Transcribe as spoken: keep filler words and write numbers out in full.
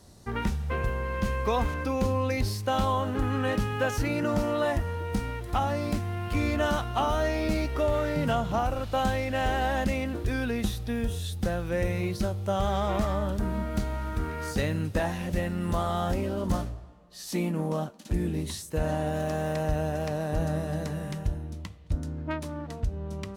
Kohtuullista on, että sinulle aikina aikoina hartain äänin ylistystä veisataan. Sen tähden maailma sinua ylistää.